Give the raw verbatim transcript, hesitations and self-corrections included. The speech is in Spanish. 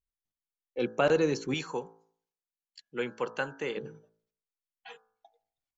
El padre de su hijo, lo importante era